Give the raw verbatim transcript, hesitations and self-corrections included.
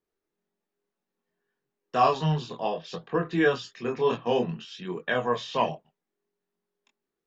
Dozens of the prettiest little homes you ever saw.